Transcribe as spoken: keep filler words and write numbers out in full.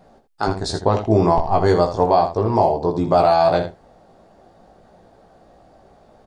anche se qualcuno aveva trovato il modo di barare.